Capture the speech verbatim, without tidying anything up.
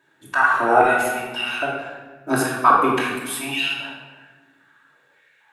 tajadas, fritar, hacer papitas cocidas.